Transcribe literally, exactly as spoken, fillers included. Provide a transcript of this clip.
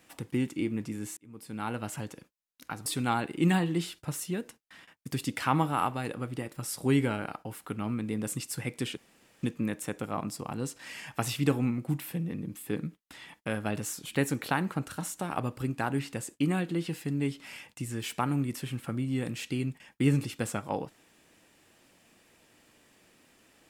auf der Bildebene dieses Emotionale, was halt also emotional inhaltlich passiert, wird durch die Kameraarbeit aber wieder etwas ruhiger aufgenommen, indem das nicht zu hektisch ist. Schnitten et cetera und so alles, was ich wiederum gut finde in dem Film, äh, weil das stellt so einen kleinen Kontrast dar, aber bringt dadurch das Inhaltliche, finde ich, diese Spannungen, die zwischen Familie entstehen, wesentlich besser raus.